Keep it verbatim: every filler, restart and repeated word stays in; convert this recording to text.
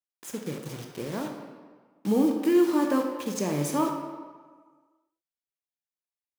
소개해 드릴게요. 몽뜨 화덕 피자에서